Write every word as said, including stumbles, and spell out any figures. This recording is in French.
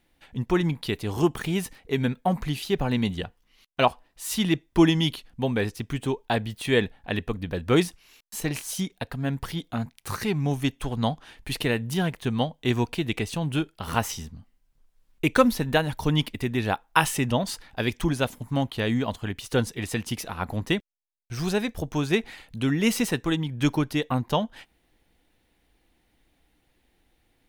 Une polémique qui a été reprise et même amplifiée par les médias. Alors, si les polémiques, bon ben, c'était plutôt habituel à l'époque des Bad Boys, celle-ci a quand même pris un très mauvais tournant puisqu'elle a directement évoqué des questions de racisme. Et comme cette dernière chronique était déjà assez dense, avec tous les affrontements qu'il y a eu entre les Pistons et les Celtics à raconter, je vous avais proposé de laisser cette polémique de côté un temps